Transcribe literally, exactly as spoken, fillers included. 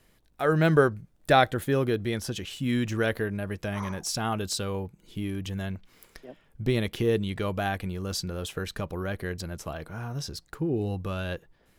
I remember Doctor Feelgood being such a huge record and everything, and it sounded so huge. And then yep. being a kid and you go back and you listen to those first couple records and it's like, wow, this is cool, but